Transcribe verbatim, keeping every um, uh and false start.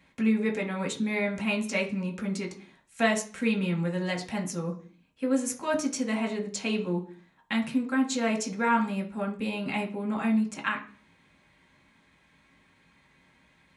blue ribbon on which Miriam painstakingly printed First Premium with a lead pencil, he was escorted to the head of the table and congratulated roundly upon being able not only to act